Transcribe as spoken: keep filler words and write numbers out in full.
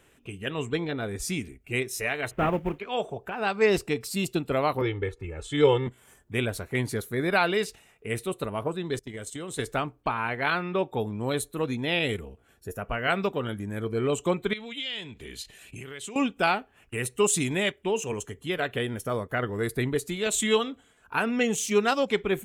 que ya nos vengan a decir que se ha gastado, porque, ojo, cada vez que existe un trabajo de investigación de las agencias federales, estos trabajos de investigación se están pagando con nuestro dinero, se está pagando con el dinero de los contribuyentes. Y resulta que estos ineptos, o los que quiera que hayan estado a cargo de esta investigación, han mencionado que,